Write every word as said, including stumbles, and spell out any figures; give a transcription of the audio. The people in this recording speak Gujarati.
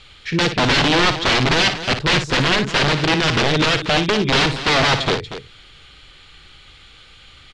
ના કમાણીઓ ચામડા અથવા સમાન સામગ્રીના બનેલા ફિલ્ડિંગ ગ્લાસ દ્વારા છે.